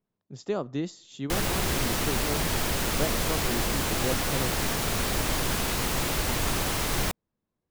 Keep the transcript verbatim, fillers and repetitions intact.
Instead of this, she went on in the statement to beg not to receive the death penalty.